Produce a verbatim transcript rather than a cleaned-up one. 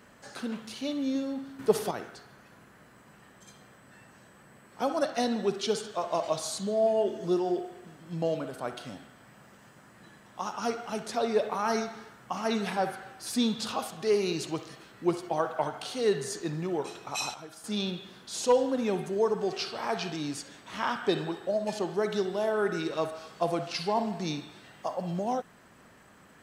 Continue the fight. I want to end with just a, a, a small little moment, if I can. I, I, I tell you, I, I have seen tough days with, with our, our kids in Newark. I, I've seen so many avoidable tragedies happen with almost a regularity of, of a drumbeat, a mark.